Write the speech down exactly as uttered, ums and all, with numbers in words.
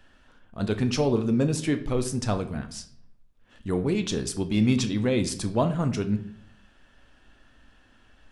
under control of the Ministry of Posts and Telegraphs. Your wages will be immediately raised to one hundred